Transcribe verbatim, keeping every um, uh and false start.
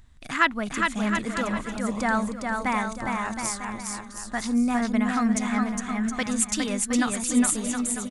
It had waited it had for him at the door of the dull, dull bell, bell, but had never been a home to him, but his tears were not easy.